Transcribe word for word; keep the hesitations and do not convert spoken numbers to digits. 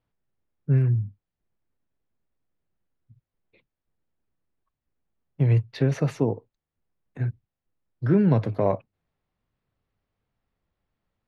うん。え、めっちゃ良さそう。え、群馬とか、